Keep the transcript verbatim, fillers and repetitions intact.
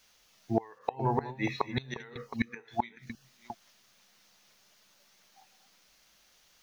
were already familiar with that whip.